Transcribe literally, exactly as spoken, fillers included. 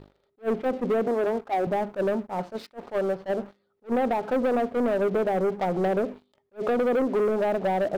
यांच्या फिर्यादीवरून कायदा कलम पासष्ट क नुसार गुन्हा दाखल झाला की नैवेद्य दारू पाडणारे रेकॉर्डवरील गुन्हेगार गार